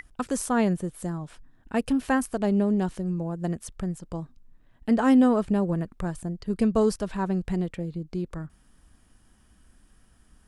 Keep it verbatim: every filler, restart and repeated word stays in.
Of the science itself, I confess that I know nothing more than its principle, and I know of no one at present who can boast of having penetrated deeper.